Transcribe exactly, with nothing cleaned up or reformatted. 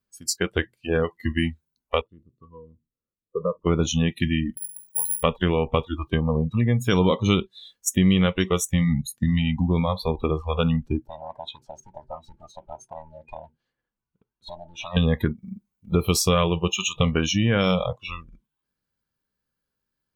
fyzické, tak je ako keby patrí do toho, to dá povedať, že niekedy možno patrilo, patrí do tej umelej inteligencie, lebo akože s tými, napríklad s, tým, s tými Google Maps, alebo teda s hľadaním tej najlepšej cesty, tak tam si proste predstavím nejaké zjednodušenie, nejaké dé ef es, alebo čo, čo tam beží a akože